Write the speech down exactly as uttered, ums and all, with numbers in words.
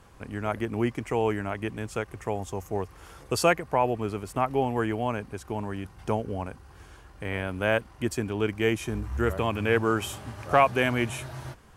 You're not getting weed control, you're not getting insect control and so forth. The second problem is if it's not going where you want it, it's going where you don't want it. And that gets into litigation, drift right. onto neighbors, right. crop damage.